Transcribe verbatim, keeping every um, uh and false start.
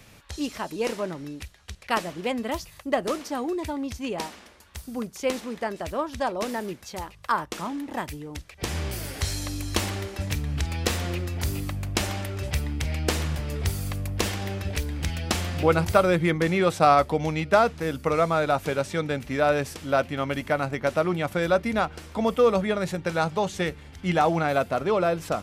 I Javier Bonomi, cada divendres de dotze a una del migdia. vuit-cents vuitanta-dos de l'Ona Mitja, a Com Ràdio. Buenas tardes, bienvenidos a Comunitat, el programa de la Federación de Entidades Latinoamericanas de Cataluña, Fede Latina, como todos los viernes entre las doce y la una de la tarde. Hola, Elsa.